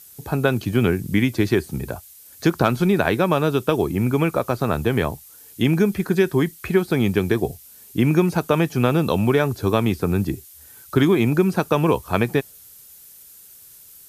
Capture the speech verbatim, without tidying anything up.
판단 기준을 미리 제시했습니다. 즉 단순히 나이가 많아졌다고 임금을 깎아서는 안 되며 임금 피크제 도입 필요성이 인정되고 임금 삭감에 준하는 업무량 저감이 있었는지, 그리고 임금 삭감으로 감액된